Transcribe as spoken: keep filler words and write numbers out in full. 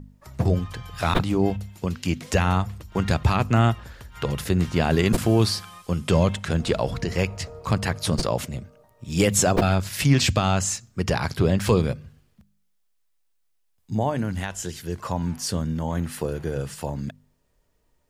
punkt radio und geht da unter Partner. Dort findet ihr alle Infos und dort könnt ihr auch direkt Kontakt zu uns aufnehmen. Jetzt aber viel Spaß mit der aktuellen Folge. Moin und herzlich willkommen zur neuen Folge vom